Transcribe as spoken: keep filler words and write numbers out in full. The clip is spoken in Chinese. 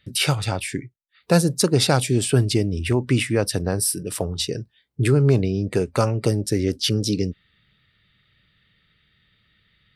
跳下去，但是这个下去的瞬间你就必须要承担死的风险，你就会面临一个刚跟这些经济跟